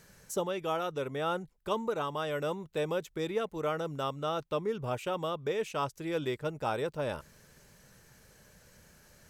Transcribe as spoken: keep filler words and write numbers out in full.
સમયગાળા દરમિયાન કંબ રામાયણમ તેમજ પેરિયા પુરાણમ નામના તમિલ ભાષામાં બે શાસ્ત્રીય લેખન કાર્ય થયાં.